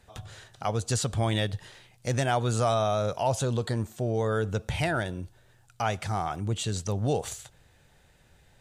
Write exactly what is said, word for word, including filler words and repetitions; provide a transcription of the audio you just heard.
I was disappointed. And then I was uh, also looking for the Perrin icon, which is the wolf.